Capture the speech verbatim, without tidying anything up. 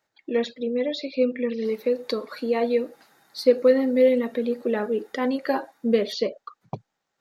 Los primeros ejemplos del efecto giallo se pueden ver en la película británica "Berserk".